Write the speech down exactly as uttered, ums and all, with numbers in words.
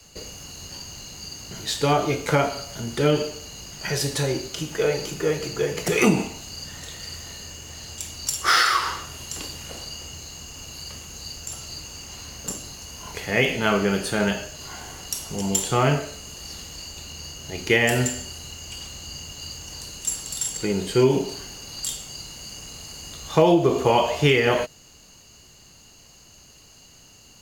You start your cut and don't hesitate. Keep going, keep going, keep going, keep going. Ooh. Okay, now we're going to turn it one more time. Again, clean the tool. Hold the pot here